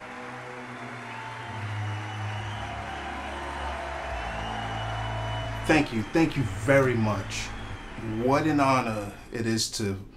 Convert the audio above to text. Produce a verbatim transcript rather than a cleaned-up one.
Thank you. Thank you very much. What an honor it is to